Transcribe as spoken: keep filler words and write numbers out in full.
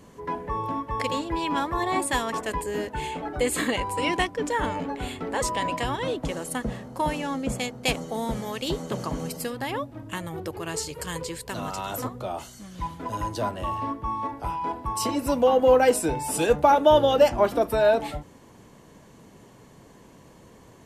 クリーミーマーマライサーを一つで、それつゆだくじゃん。確かに可愛いけどさ、こういうお店って大盛りとかも必要だよ。あの男らしい漢字二文字だぞ。あーそっか、うん、じゃあね、あチーズモーモーライススーパーモーモーでお一つ。